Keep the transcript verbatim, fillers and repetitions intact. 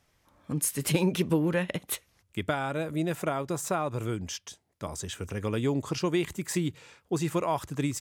und das Ding geboren hat. Gebären, wie eine Frau das selber wünscht. Das war für Regula Junker schon wichtig, als sie vor achtunddreissig